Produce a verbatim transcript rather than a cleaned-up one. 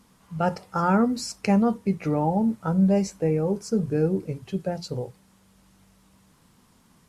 But arms cannot be drawn unless they also go into battle.